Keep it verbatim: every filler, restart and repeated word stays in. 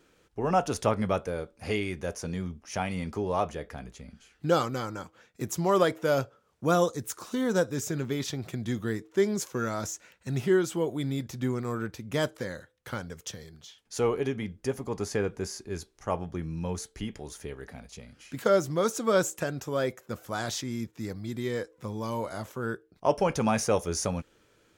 But we're not just talking about the, hey, that's a new shiny and cool object kind of change. No, no, no. It's more like the, well, it's clear that this innovation can do great things for us, and here's what we need to do in order to get there kind of change. So it'd be difficult to say that this is probably most people's favorite kind of change. Because most of us tend to like the flashy, the immediate, the low effort. I'll point to myself as someone